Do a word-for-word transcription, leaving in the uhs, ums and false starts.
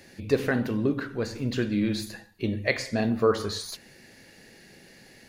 A different look was introduced in X-Men versus